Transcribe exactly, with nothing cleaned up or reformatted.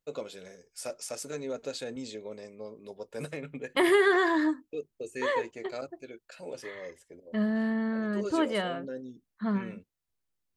そうかもしれない。さ、さすがに私はにじゅうごねんの登ってないので、ちょっと生態系変わってるかもしれないですけうど、あのーん、当時当時はそんは、なに、うはい。ん、